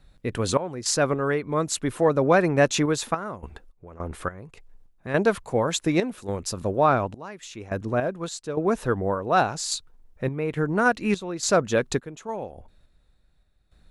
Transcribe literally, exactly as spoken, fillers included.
"It was only seven or eight months before the wedding that she was found," went on Frank. "And of course the influence of the wild life she had led was still with her more or less, and made her not easily subject to control."